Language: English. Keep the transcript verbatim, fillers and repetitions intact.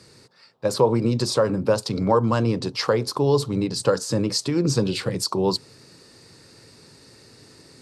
That's why we need to start investing more money into trade schools. We need to start sending students into trade schools.